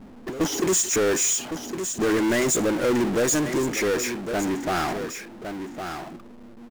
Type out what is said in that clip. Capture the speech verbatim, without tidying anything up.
Close to this church, the remains of an early Byzantine church can be found.